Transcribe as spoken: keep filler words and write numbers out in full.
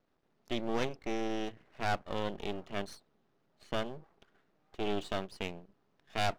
ទីមួយគឺ have an intention to do something have